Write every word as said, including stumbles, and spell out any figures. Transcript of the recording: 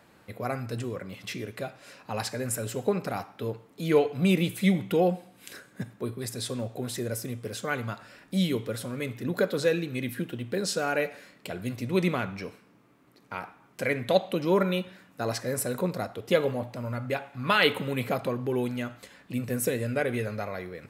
quaranta giorni circa alla scadenza del suo contratto, io mi rifiuto, poi queste sono considerazioni personali, ma io personalmente, Luca Toselli, mi rifiuto di pensare che al ventidue di maggio, a trentotto giorni dalla scadenza del contratto, Thiago Motta non abbia mai comunicato al Bologna l'intenzione di andare via e di andare alla Juventus.